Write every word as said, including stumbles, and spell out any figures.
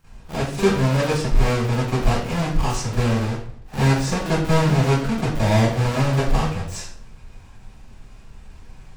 I feel nervously limited by any possibility, and accept the burden of a cricket ball in one of the pockets.